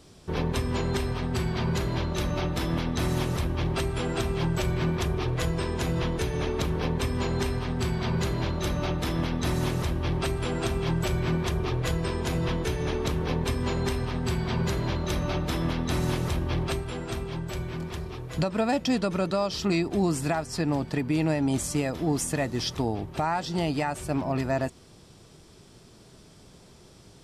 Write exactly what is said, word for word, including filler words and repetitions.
Dobroveče i dobrodošli u zdravstvenu tribinu emisije U središtu pažnje. Ja sam Olivera